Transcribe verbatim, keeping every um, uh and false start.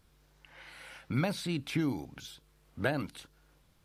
Messy tubes, bent,